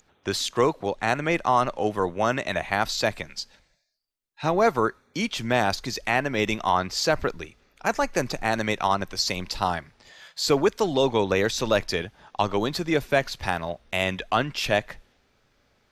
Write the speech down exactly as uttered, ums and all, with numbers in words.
The stroke will animate on over one and a half seconds. However, each mask is animating on separately. I'd like them to animate on at the same time. So with the logo layer selected, I'll go into the effects panel and uncheck